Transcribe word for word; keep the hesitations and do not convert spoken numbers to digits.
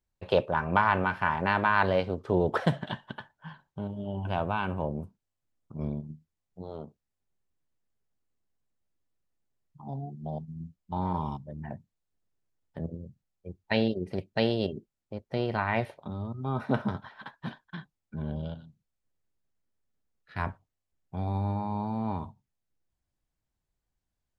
เก็บหลังบ้านมาขายหน้าบ้านเลยถูกๆเออแถวบ้านผมอืมอืมอ๋ออ๋อเป็นแบบเป็นซิตี้ซิตี้ซิตี้ไลฟ์อ๋อเออครับอ๋อ